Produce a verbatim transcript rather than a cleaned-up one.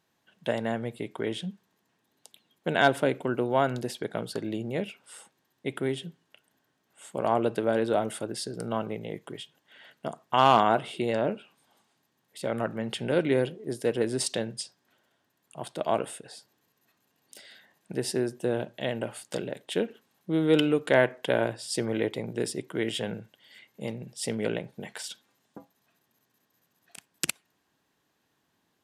dynamic equation. When alpha equal to one, this becomes a linear equation. For all of the values of alpha, this is a nonlinear equation. Now R here, which I have not mentioned earlier, is the resistance of the orifice. This is the end of the lecture. We will look at uh, simulating this equation in Simulink next.